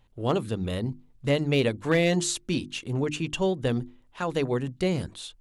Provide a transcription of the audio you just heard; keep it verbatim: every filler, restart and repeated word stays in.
One of the men then made a grand speech in which he told them how they were to dance.